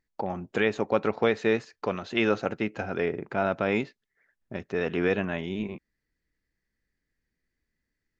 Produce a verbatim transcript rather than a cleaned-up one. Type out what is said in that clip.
con tres o cuatro jueces conocidos, artistas de cada país, este, deliberan ahí